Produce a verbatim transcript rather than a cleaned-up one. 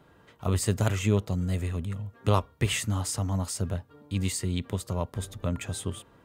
aby se dar života nevyhodil. Byla pyšná sama na sebe, i když se její postava postupem času